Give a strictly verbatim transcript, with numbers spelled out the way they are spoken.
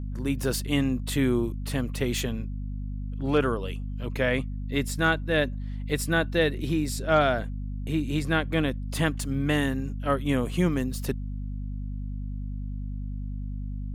leads us into temptation, literally, okay? It's not that it's not that he's uh he, he's not going to tempt men or, you know, humans to